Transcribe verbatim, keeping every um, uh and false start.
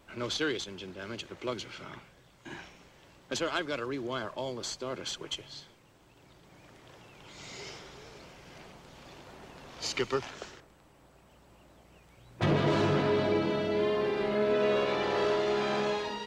No serious engine damage if the plugs are found. And, sir, I've got to rewire all the starter switches. Skipper?